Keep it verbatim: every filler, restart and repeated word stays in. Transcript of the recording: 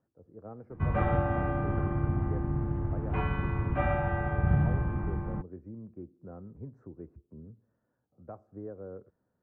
Das iranische Parlament jetzt Feierabend von Regimegegnern hinzurichten, das wäre